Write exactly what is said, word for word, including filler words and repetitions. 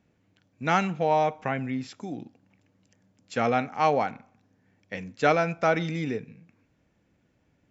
Nan Hua Primary School, Jalan Awan and Jalan Tari Lilin.